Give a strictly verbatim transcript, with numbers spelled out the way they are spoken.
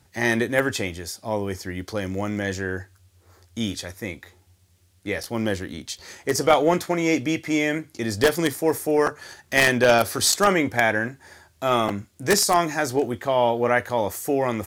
And it never changes all the way through. You play them one measure each, I think. Yes, one measure each. It's about one twenty-eight B P M. It is definitely four four. And uh, for strumming pattern, um, this song has what we call, what I call a four on the